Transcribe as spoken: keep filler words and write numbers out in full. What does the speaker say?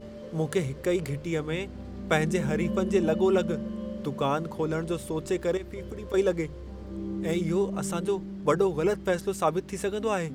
मूंखे हिक ई घिटीअ में पंहिंजे हरीफ़नि जे लॻोलॻ दुकान खोलण जो सोचे करे फ़िफ़िड़ी पई लॻे ऐं इहो असां जो वॾो ग़लतु फ़ैसिलो साबितु थी सघंदो आहे।